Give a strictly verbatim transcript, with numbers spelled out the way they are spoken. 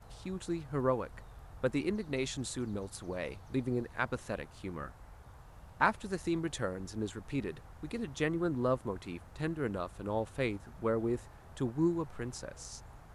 hugely heroic, but the indignation soon melts away, leaving an apathetic humor. After the theme returns and is repeated, we get a genuine love motif, tender enough in all faith wherewith to woo a princess.